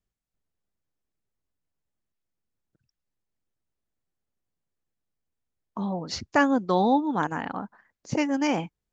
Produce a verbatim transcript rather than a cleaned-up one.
어, 식당은 너무 많아요. 최근에